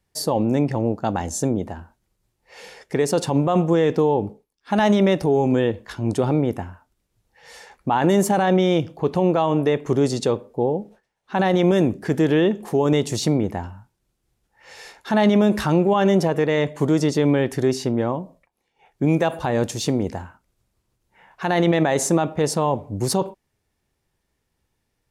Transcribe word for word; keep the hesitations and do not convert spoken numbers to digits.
수 없는 경우가 많습니다. 그래서 전반부에도 하나님의 도움을 강조합니다. 많은 사람이 고통 가운데 부르짖었고 하나님은 그들을 구원해 주십니다. 하나님은 간구하는 자들의 부르짖음을 들으시며 응답하여 주십니다. 하나님의 말씀 앞에서 무섭